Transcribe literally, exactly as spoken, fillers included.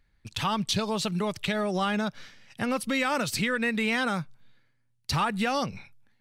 Thom Tillis of North Carolina. And let's be honest, here in Indiana, Todd Young.